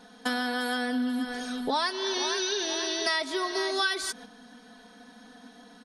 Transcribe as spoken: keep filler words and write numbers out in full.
والنجم والشجر